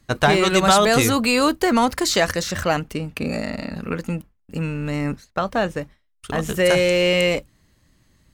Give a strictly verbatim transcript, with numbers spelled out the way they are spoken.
נתיים לא דיברתי. משבר זוגיות מאוד קשה אחרי שהחלמתי, כי לא יודעת אם סיפרת על זה. אז